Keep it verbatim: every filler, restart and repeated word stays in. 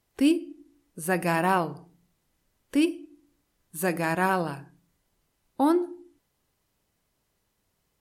Ты загорал. Ты загорала. Он